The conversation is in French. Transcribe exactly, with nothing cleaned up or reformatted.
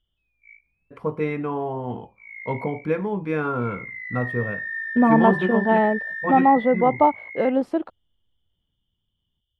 Protéines en, en complément ou bien naturel? Tu Non, manges des compléments? naturel. Tu manges Non, des non, je bois compléments? pas. Euh, le seul